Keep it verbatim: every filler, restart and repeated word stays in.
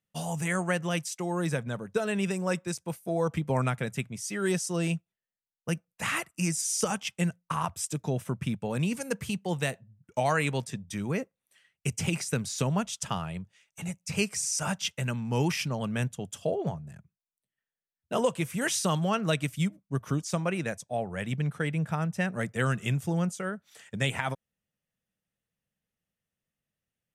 all their red light stories. I've never done anything like this before. People are not going to take me seriously. Like, that is such an obstacle for people. And even the people that are able to do it, it takes them so much time and it takes such an emotional and mental toll on them. Now, look, if you're someone, like if you recruit somebody that's already been creating content, right? They're an influencer and they have